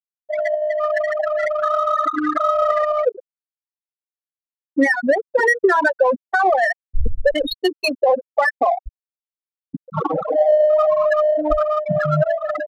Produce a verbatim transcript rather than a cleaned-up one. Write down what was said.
Now this one is not a gold color, but it should be gold sparkle.